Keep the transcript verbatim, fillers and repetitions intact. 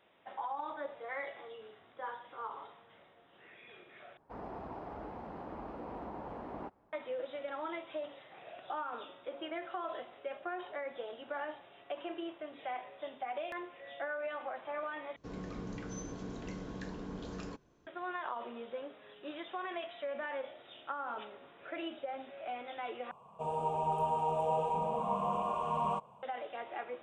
all the dirt and you dust off. What you do is you're going to want to take, um, it's either called a stiff brush or a dandy brush. It can be synthetic or a real horsehair one. This is the one that I'll be using. You just want to make sure that it's um, pretty dense in and that you have that it gets everything.